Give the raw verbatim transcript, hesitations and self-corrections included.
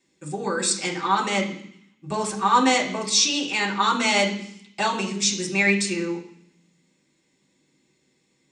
divorced, and Ahmed, both Ahmed, both she and Ahmed Elmi, who she was married to,